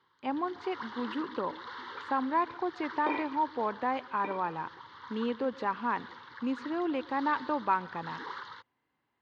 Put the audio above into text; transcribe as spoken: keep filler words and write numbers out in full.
ᱮᱢᱚᱱᱪᱮᱫ ᱜᱩᱡᱩᱜ ᱫᱚ ᱥᱚᱢᱨᱟᱴ ᱠᱚ ᱪᱮᱛᱟᱱ ᱨᱮᱦᱚᱸ ᱯᱚᱨᱫᱟᱭ ᱟᱨᱣᱟᱞᱟ ᱾ ᱱᱤᱭᱟᱹ ᱫᱚ ᱡᱟᱦᱟᱱ ᱱᱤᱥᱲᱟᱹᱣ ᱞᱮᱠᱟᱱᱟᱜ ᱫᱚ ᱵᱟᱝ ᱠᱟᱱᱟ ᱾